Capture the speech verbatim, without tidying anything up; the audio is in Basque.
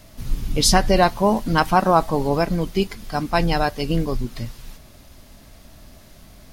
Esaterako, Nafarroako Gobernutik kanpaina bat egingo dute.